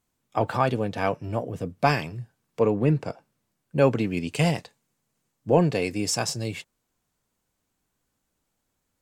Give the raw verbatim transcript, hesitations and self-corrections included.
Al-Qaeda went out not with a bang, but a whimper. Nobody really cared. One day the assassination